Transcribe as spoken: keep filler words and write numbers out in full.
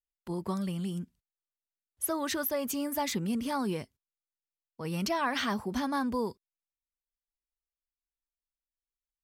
波光粼粼。四五十岁精英在水面跳跃，我沿着洱海湖畔漫步。